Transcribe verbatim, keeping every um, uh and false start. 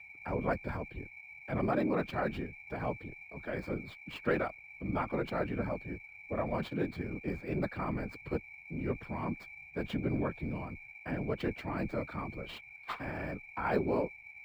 I would like to help you. And I'm not even going to charge you to help you, okay? So straight up, I'm not going to charge you to help you. What I want you to do is in the comments, put your prompt that you've been working on and what you're trying to accomplish. And I will